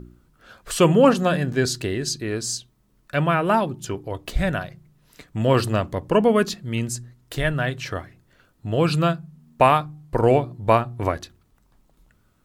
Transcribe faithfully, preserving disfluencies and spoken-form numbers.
So можно in this case is am I allowed to or can I? Можно попробовать means can I try? Можно попробовать.